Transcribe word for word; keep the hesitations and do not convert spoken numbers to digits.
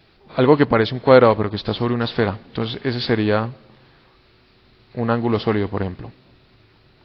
algo que parece un cuadrado pero que está sobre una esfera. Entonces ese sería un ángulo sólido, por ejemplo.